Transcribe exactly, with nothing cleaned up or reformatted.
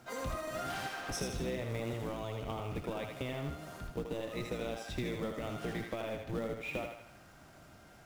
So today I'm mainly rolling on the Glide Cam with the A seven S two Rokinon thirty-five Road shot